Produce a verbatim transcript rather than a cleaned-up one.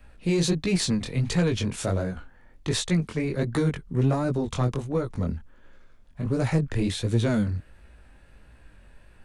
He is a decent, intelligent fellow, distinctly a good, reliable type of workman, and with a headpiece of his own.